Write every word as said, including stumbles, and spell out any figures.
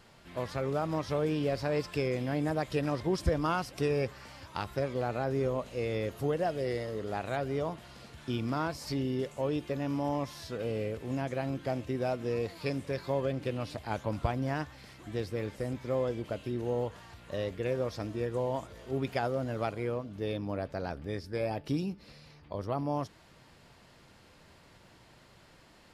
Os saludamos hoy, ya sabéis que no hay nada que nos guste más que hacer la radio eh, fuera de la radio, y más si hoy tenemos eh, una gran cantidad de gente joven que nos acompaña desde el Centro Educativo eh, Gredos San Diego, ubicado en el barrio de Moratalaz. Desde aquí os vamos